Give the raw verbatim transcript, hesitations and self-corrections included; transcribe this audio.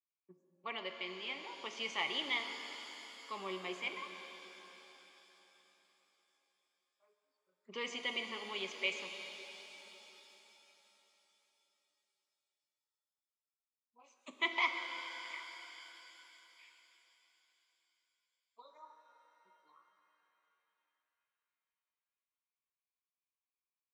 Bueno, dependiendo, pues si es harina, como el maicena, entonces sí también es algo muy espeso.